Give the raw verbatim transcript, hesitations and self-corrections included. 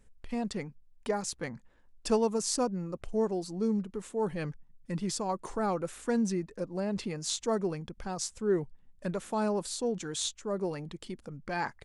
panting, gasping, till of a sudden the portals loomed before him, and he saw a crowd of frenzied Atlanteans struggling to pass through, and a file of soldiers struggling to keep them back.